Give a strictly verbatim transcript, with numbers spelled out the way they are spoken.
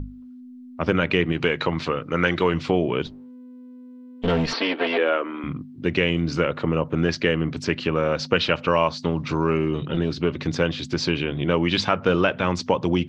I think that gave me a bit of comfort. And then going forward, you know, you see the um, the games that are coming up in this game in particular, especially after Arsenal drew, and it was a bit of a contentious decision. You know, we just had the letdown spot the week